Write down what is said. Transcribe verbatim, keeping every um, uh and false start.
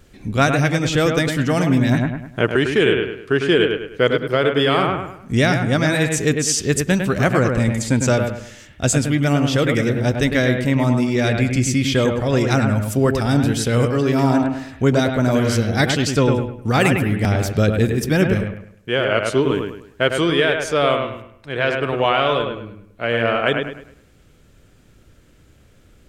I'm glad to have you on the show. Thanks for joining me, man. I appreciate it. Appreciate it. Glad to, glad to be on. Yeah, yeah, man. It's it's it's been forever, I think, since I've uh, since we've been on the show together. I think I came on the uh, D T C show probably I don't know four times or so early on, way back when I was uh, actually still writing for you guys. But it, it's been a bit. Yeah, absolutely, absolutely. Yeah, it's um, it has been a while, and I uh, I.